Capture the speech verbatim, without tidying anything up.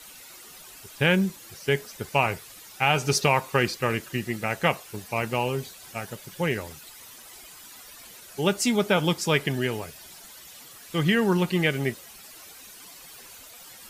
to ten, to six, to five, as the stock price started creeping back up from five dollars back up to twenty dollars. Well, let's see what that looks like in real life. So here we're looking at an